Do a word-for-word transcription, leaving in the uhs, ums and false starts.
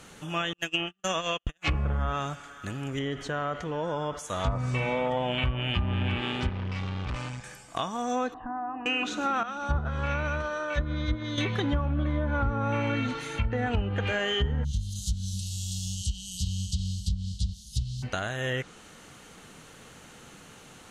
ไม่นึงนอเพียงตราหนึ่งวิชาทลบสาทรงอ๋อช่างสายขยมเลี้ยยเตียงกระไดแต่